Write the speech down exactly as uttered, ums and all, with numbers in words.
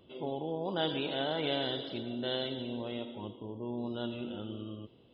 يكفرون بآيات الله ويقتلون الأنبياء